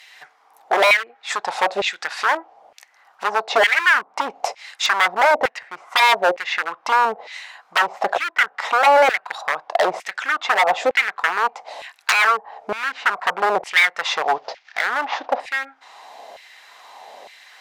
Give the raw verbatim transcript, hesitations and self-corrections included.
אולי שותפות ושותפים? וזאת שאלה מהותית שמבנה את התפיסה ואת השירותים בהסתכלות על כלל הלקוחות, ההסתכלות של הרשות המקומית על מי שמקבלים אצלה את השירות. האם הם שותפים?